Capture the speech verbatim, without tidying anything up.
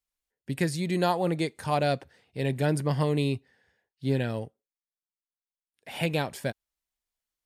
because you do not want to get caught up in a Guns Mahoney, you know, hangout fest.